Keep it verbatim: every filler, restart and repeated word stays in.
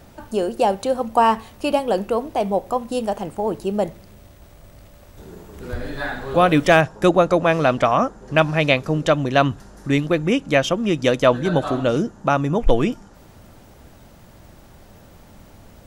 bắt giữ vào trưa hôm qua khi đang lẫn trốn tại một công viên ở thành phố Hồ Chí Minh. Qua điều tra, cơ quan công an làm rõ, năm hai nghìn không trăm mười lăm, Luyện quen biết và sống như vợ chồng với một phụ nữ ba mươi mốt tuổi.